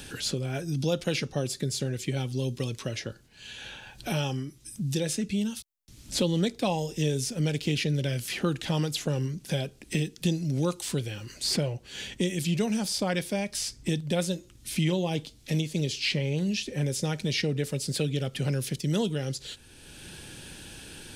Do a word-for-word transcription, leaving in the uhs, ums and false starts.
So that the blood pressure part's a concern if you have low blood pressure. Um, did I say P enough? So Lamictal is a medication that I've heard comments from that it didn't work for them. So if you don't have side effects, it doesn't feel like anything has changed, and it's not going to show difference until you get up to one hundred fifty milligrams.